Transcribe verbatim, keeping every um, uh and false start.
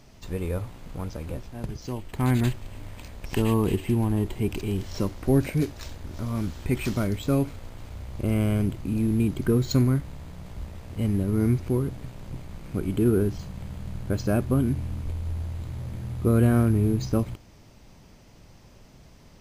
this video once I get. I have a self timer, so if you want to take a self-portrait um, picture by yourself and you need to go somewhere in the room for it, what you do is press that button, go down to self